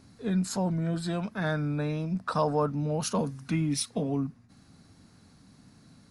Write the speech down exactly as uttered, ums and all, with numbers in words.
Info Museum and name covered most of these old